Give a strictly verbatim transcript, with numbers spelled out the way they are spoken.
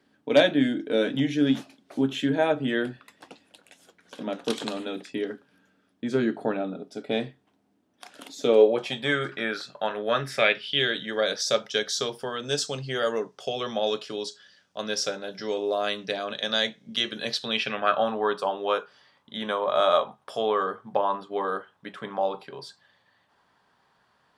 what I do, uh, usually what you have here, in my personal notes here, these are your Cornell notes, okay? So what you do is on one side here you write a subject. So for in this one here I wrote polar molecules on this side, and I drew a line down, and I gave an explanation in my own words on what, you know, uh, polar bonds were between molecules.